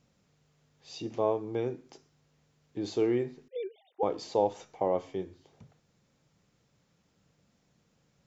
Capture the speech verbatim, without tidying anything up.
Sebamed Eucerin White Soft Paraffin